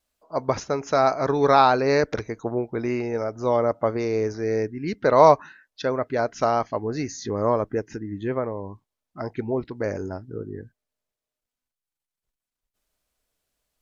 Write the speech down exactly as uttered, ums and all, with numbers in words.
abbastanza rurale, perché comunque lì nella zona pavese di lì, però c'è una piazza famosissima, no? La piazza di Vigevano, anche molto bella, devo dire.